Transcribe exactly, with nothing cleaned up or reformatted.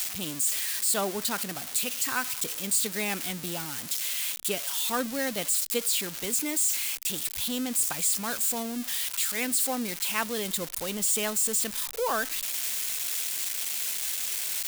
campaigns. So we're talking about TikTok to Instagram and beyond. Get hardware that fits your business, take payments by smartphone, transform your tablet into a point-of-sale system, or